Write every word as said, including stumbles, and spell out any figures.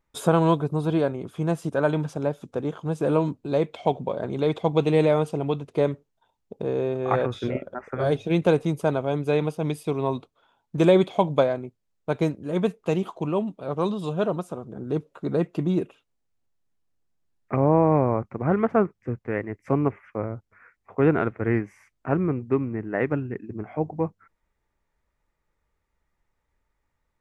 بس انا من وجهة نظري يعني في ناس يتقال عليهم مثلا لعيب في التاريخ، وناس يتقال لهم لعيبة حقبة. يعني لعيبة حقبة دي اللي هي لعيبة مثلا لمدة كام، آه، عشر عش- سنين مثلا. عشرين تلاتين سنة، فاهم؟ زي مثلا ميسي ورونالدو، دي لعيبة حقبة يعني. لكن لعيبة التاريخ كلهم، رونالدو الظاهرة مثلا، يعني لعيب لعيب كبير. اه طب هل مثلا ت- ت- يعني تصنف آه، خويليان الفاريز، هل من ضمن اللعيبه اللي اللي من الحقبه؟